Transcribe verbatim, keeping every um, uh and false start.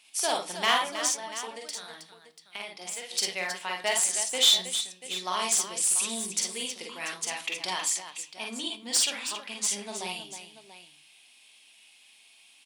So the matter was left for the time, and as if to verify Beth's suspicions, Eliza was seen to leave the grounds after dusk and meet Mister Hawkins in the lane.